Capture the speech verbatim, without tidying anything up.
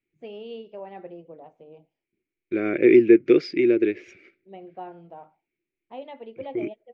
Sí, qué buena película, sí. La Evil Dead dos y la tres. Me encanta. Hay una película que vi hace